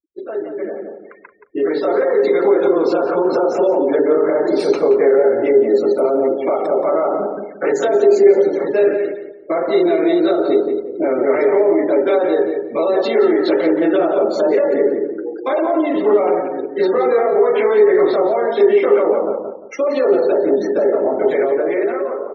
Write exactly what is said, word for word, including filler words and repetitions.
Питание реально. И представляете, какое-то было заслон для бюрократического перерождения со стороны партаппарата. Представьте себе, что партийной организации, райком и так далее, баллотируется кандидатом в Советы, а его не избрали. Избрали рабочего или комсомольца или еще кого-то. Что делать с таким состоянием? Он потерял доверие народа.